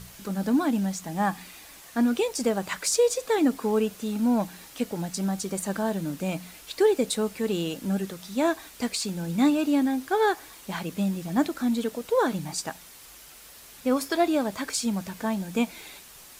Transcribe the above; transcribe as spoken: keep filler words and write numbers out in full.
ことなどもありましたが、あの現地ではタクシー自体のクオリティも結構まちまちで差があるので、一人で長距離乗るときやタクシーのいないエリアなんかはやはり便利だなと感じることはありました。でオーストラリアはタクシーも高いので、